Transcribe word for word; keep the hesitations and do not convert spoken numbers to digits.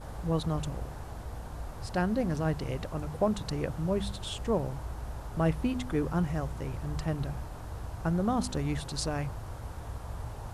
was not all. Standing as I did on a quantity of moist straw, my feet grew unhealthy and tender, and the master used to say,